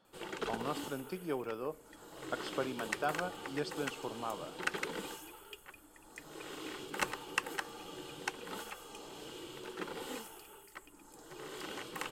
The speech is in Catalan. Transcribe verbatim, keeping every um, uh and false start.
El nostre antic llaurador experimentava i es transformava.